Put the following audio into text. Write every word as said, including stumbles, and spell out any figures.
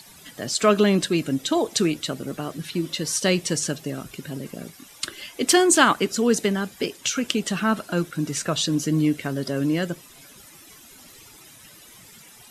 They're struggling to even talk to each other about the future status of the archipelago. It turns out it's always been a bit tricky to have open discussions in New Caledonia. The